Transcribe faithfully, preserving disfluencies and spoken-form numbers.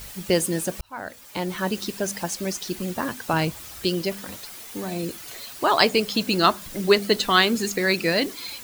business apart? And how do you keep those customers keeping back by being different? Right. Well, I think keeping up with the times is very good.